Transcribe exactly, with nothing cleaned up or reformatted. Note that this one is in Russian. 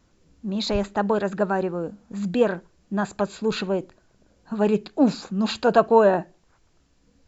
миша я с тобой разговариваю сбер нас подслушивает говорит уф ну что такое